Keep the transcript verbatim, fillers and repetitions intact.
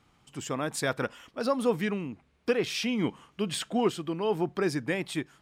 constitucional, etcétera. Mas vamos ouvir um trechinho do discurso do novo presidente